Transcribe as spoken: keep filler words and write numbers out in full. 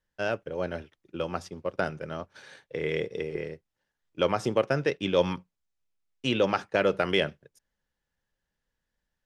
nada, pero bueno, es lo más importante, ¿no? Eh, eh, lo más importante y lo, y lo más caro también.